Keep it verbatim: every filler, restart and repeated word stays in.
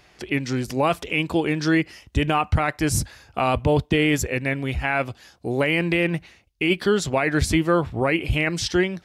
the injuries. Left ankle injury, did not practice uh, both days. And then we have Landon Akers, wide receiver, right hamstring.